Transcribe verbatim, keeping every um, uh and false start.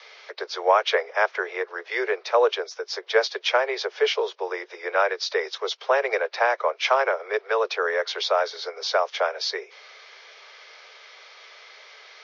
Zhuocheng after he had reviewed intelligence that suggested Chinese officials believed the United States was planning an attack on China amid military exercises in the South China Sea.